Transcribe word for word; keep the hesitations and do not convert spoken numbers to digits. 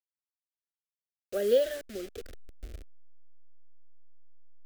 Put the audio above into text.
валера мультик.